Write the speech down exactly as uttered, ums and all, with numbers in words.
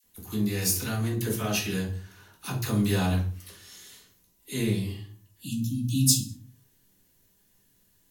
quindi è estremamente facile a cambiare. E